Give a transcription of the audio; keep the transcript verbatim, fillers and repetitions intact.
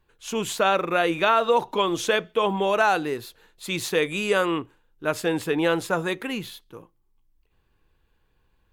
sus arraigados conceptos morales si seguían las enseñanzas de Cristo.